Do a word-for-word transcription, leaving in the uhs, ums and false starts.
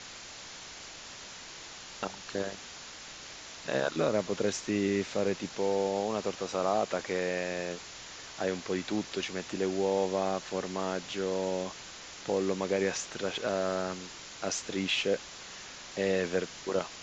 Ok. E allora potresti fare tipo una torta salata che hai un po' di tutto, ci metti le uova, formaggio, pollo magari a, stra- a- a strisce e verdura.